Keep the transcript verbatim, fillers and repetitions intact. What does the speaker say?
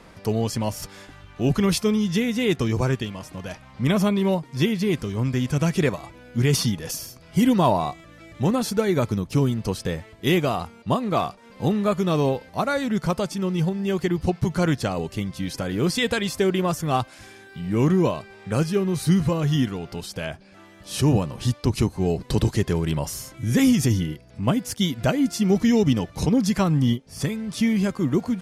と申します。多くの人に ジェイジェイ と呼ばれていますので、皆さんにも ジェイジェイ と呼んでいただければ嬉しいです。昼間はモナシ大学の教員として映画、漫画、音楽などあらゆる形の日本におけるポップカルチャーを研究したり教えたりしておりますが、夜はラジオのスーパーヒーローとして昭和のヒット曲を届けております。ぜひぜひ毎月だいいち木曜日のこの時間にせんきゅうひゃくろくじゅう